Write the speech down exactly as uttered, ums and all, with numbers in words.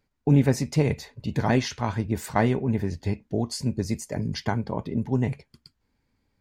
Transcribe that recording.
Universität: Die dreisprachige Freie Universität Bozen besitzt einen Standort in Bruneck.